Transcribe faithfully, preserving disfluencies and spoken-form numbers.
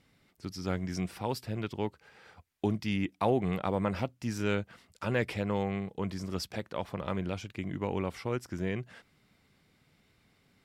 sozusagen diesen Fausthändedruck und die Augen, aber man hat diese Anerkennung und diesen Respekt auch von Armin Laschet gegenüber Olaf Scholz gesehen.